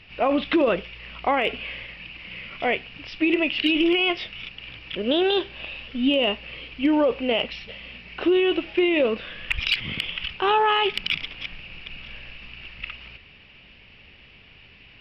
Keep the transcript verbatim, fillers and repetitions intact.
That was good. Alright. Alright. Speedy McSpeedy Pants. Me? Yeah. You're up next. Clear the field. Alright.